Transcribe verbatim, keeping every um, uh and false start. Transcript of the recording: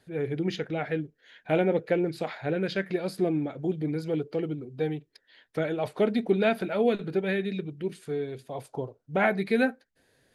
هدومي شكلها حلو، هل انا بتكلم صح، هل انا شكلي اصلا مقبول بالنسبه للطالب اللي قدامي. فالافكار دي كلها في الاول بتبقى هي دي اللي بتدور في في افكارك. بعد كده